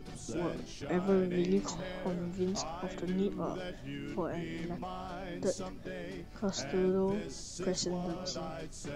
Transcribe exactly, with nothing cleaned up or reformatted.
whatever really convinced of the need uh, for an elected custodial presidency.